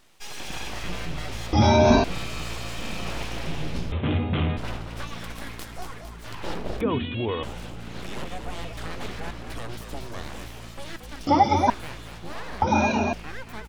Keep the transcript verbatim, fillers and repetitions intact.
Ghost World.